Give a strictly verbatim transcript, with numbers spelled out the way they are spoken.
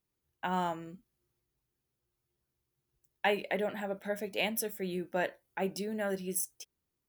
Um, I, I don't have a perfect answer for you, but I do know that he's